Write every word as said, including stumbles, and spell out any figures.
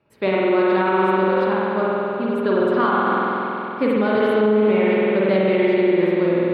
His family, while John was still a child, well, he was still a toddler. His mother still remarried, but that marriage ended as well.